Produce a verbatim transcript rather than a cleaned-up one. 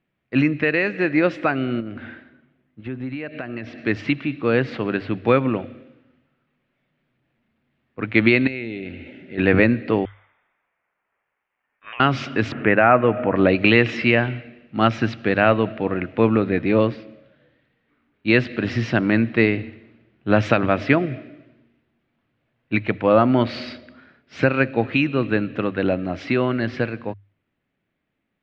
El interés de Dios tan, yo diría tan específico es sobre su pueblo, porque viene el evento más esperado por la iglesia, más esperado por el pueblo de Dios, y es precisamente la salvación, el que podamos ser recogidos dentro de las naciones, ser recogidos